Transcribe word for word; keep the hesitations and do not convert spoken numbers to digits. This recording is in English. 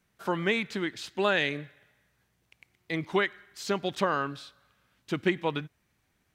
for me to explain in quick, simple terms to people today.